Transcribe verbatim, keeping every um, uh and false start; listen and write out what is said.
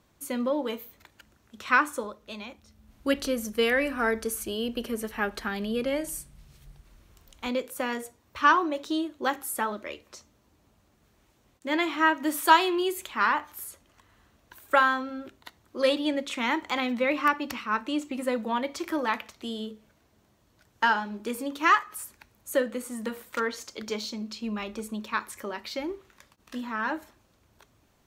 symbol with a castle in it, which is very hard to see because of how tiny it is. And it says, "Pal Mickey, let's celebrate." Then I have the Siamese cats from Lady and the Tramp, and I'm very happy to have these because I wanted to collect the um, Disney cats. So this is the first addition to my Disney cats collection. We have